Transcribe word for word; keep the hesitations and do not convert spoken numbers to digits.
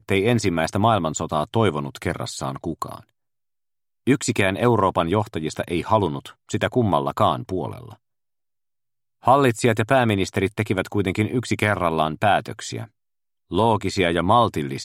ettei ensimmäistä maailmansotaa toivonut kerrassaan kukaan. Yksikään Euroopan johtajista ei halunnut sitä kummallakaan puolella. Hallitsijat ja pääministerit tekivät kuitenkin yksi kerrallaan päätöksiä, loogisia ja maltillisia,